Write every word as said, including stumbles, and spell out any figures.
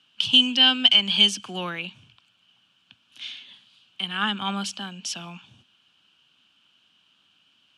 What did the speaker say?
kingdom and his glory. And I'm almost done, so...